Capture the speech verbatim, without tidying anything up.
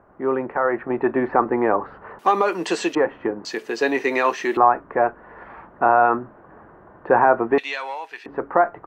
you'll encourage me to do something else. I'm open to suggestions. If there's anything else you'd like uh, um, to have a video of, if it's a practical